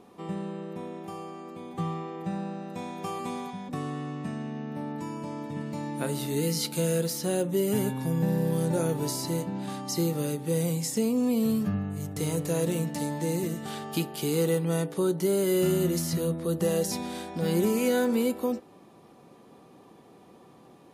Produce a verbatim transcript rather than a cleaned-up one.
Às vezes quero saber como anda você, se vai bem sem mim, e tentar entender que querer não é poder, e se eu pudesse não iria me contar.